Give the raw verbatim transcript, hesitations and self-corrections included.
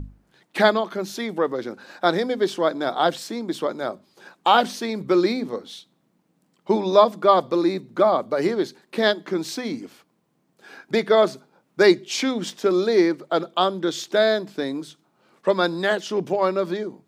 Cannot conceive revelation. And hear me this right now. I've seen this right now. I've seen believers who love God, believe God, but here is, can't conceive because they choose to live and understand things from a natural point of view.